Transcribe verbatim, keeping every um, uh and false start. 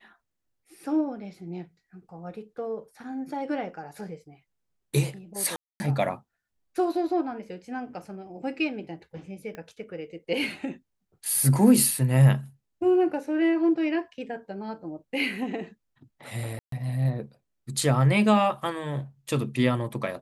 そうですね。なんか割とさんさいぐらいからそうですね。え、キーボードとさんさいかか。ら。そうそうそうなんですよ。うちなんかその保育園みたいなところに先生が来てくれてて、すごいっすね。もうなんかそれ本当にラッキーだったなと思って。へえ。うち姉が、あの、ちょっとピアノとかやっ